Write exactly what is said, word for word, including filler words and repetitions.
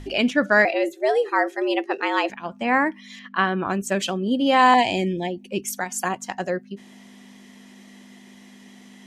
Introvert, it was really hard for me to put my life out there um, on social media and like express that to other people.